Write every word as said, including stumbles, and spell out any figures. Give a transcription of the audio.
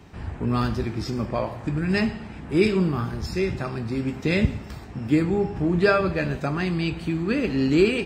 උන්වහන්සේට කිසිම පවක් තිබුණේ නැහැ. ඒ උන්වහන්සේ තම ජීවිතයෙන් ගෙවූ පූජාව ගැන තමයි මේ කිව්වේ ලේ